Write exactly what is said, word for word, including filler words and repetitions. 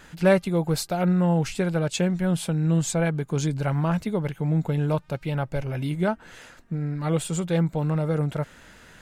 Atletico quest'anno uscire dalla Champions non sarebbe così drammatico, perché comunque è in lotta piena per la Liga, mm, allo stesso tempo non avere un tra-